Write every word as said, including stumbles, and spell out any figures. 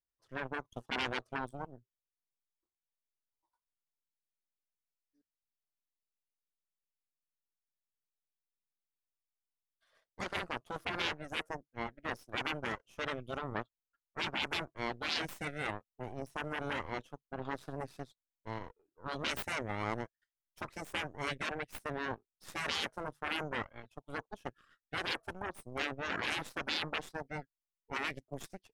Hatırlar bak, kafamda hatırlamaz var mı? Ya kanka Tufan abi zaten e, biliyorsun adamda şöyle bir durum var. Abi adam e, doğayı seviyor. E, insanlarla e, çok böyle haşır neşir e, olmayı sevmiyor yani. Çok insan e, görmek istemiyor. Şehir hayatına falan da e, çok uzaklaşıyor. Yani hatırlarsın yani bir araçla dağın başına bir eve gitmiştik.